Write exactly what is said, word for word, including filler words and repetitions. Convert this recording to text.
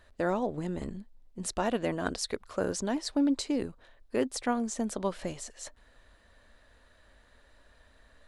They're all women. In spite of their nondescript clothes, nice women too. Good, strong, sensible faces.